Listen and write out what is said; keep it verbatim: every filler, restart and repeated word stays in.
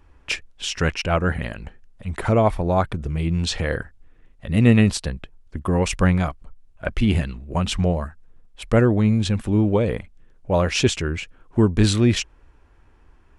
Ch stretched out her hand and cut off a lock of the maiden's hair, and in an instant the girl sprang up, a peahen once more, spread her wings and flew away, while her sisters, who were busily